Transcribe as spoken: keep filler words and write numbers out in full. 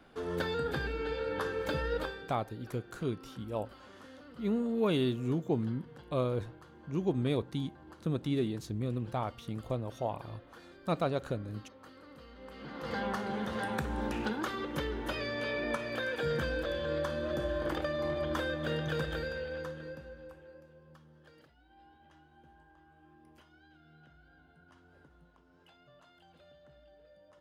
大的一个课题哦。因为如果呃如果没有低这么低的延迟，没有那么大的频宽的话、啊，那大家可能就